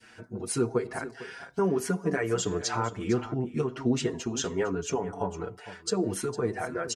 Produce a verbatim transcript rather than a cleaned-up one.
五次会谈。那五次会谈有什么差别？又凸又凸显出什么样的状况呢？这五次会谈呢、啊，